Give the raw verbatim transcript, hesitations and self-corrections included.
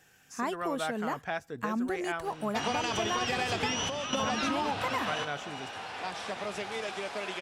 Hi, Koshola. Ambonito, ora. Lascia proseguire il direttore di